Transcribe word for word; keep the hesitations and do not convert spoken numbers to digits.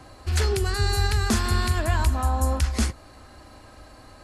tomorrow.